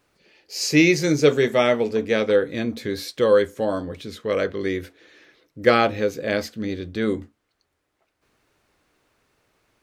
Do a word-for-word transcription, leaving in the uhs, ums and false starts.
seasons of revival together into story form, which is what I believe God has asked me to do.